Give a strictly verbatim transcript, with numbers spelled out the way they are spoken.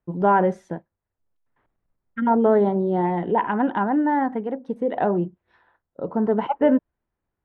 ضفدعة لسه. سبحان الله يعني. لا، عمل عملنا تجارب كتير قوي. كنت بحب